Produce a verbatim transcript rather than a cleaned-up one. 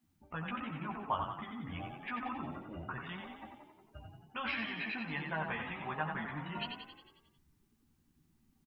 本周电影六榜第一名《热播度五颗星》。乐视影视盛典在北京国家会出街。